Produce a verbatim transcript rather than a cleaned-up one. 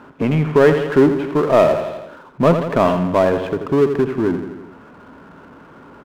Any fresh troops for us must come by a circuitous route.